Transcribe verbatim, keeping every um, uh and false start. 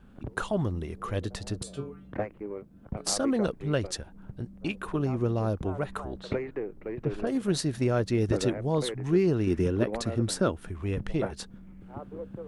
commonly accredited. Thank you. I'll, Summing I'll up later an equally reliable records, please do, please do. The favour is of the idea that it was really the elector himself who reappeared.